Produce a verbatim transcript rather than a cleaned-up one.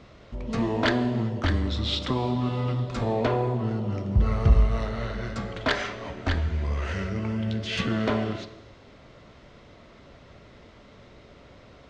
Blowing 'cause it's storming and pouring at night. I put my hand on your chest.